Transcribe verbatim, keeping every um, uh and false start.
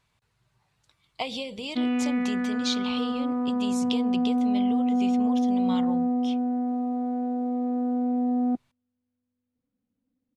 Agadir d tamdint n icelḥiyen i d-yezgan deg At Mellul di tmurt n Merruk.